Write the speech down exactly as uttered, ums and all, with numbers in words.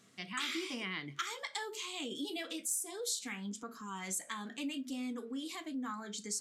How have you been? I'm okay. You know, it's so strange because, um, and again, we have acknowledged this